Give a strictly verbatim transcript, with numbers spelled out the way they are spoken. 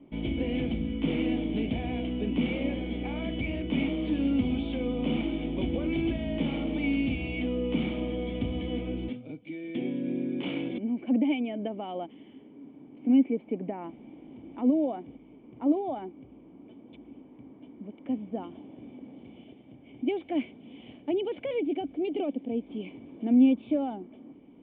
Ну, когда я не отдавала? В смысле всегда? Алло! Алло! Вот коза. Девушка, а не подскажете, как к метро-то пройти? На мне чё?